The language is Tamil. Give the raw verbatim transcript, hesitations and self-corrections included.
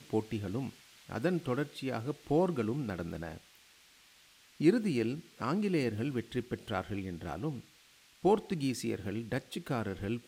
போட்டிகளும் அதன் தொடர்ச்சியாக போர்களும் நடந்தன. இறுதியில் ஆங்கிலேயர்கள் வெற்றி பெற்றார்கள் என்றாலும் போர்த்துகீசியர்கள் டச்சுக்காரர்கள்